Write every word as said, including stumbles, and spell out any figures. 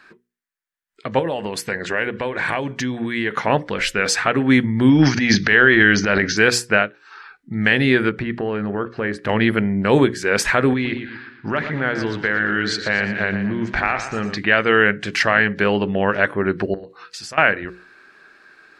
about all those things, right? About how do we accomplish this? How do we move these barriers that exist that many of the people in the workplace don't even know exist? How do we recognize those barriers and, and move past them together and to try and build a more equitable society?